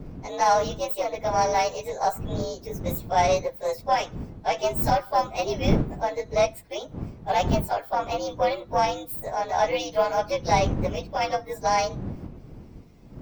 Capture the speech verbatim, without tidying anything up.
And now you can see on the command line it is asking me to specify the first point. I can sort from anywhere on the black screen, or I can sort from any important points on the already drawn object like the midpoint of this line,